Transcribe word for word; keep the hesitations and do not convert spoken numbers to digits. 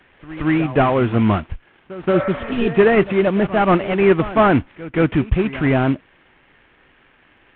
three dollars a month. So subscribe today so you don't miss out on any of the fun. Go to Patreon.